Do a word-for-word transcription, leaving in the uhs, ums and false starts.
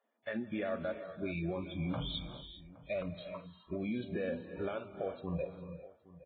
N V R that we want to use, and we'll use the LAN port index.